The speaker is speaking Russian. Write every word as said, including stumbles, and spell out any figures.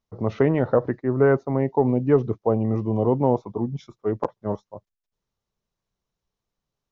отношениях Африка является маяком надежды в плане международного сотрудничества и партнерства.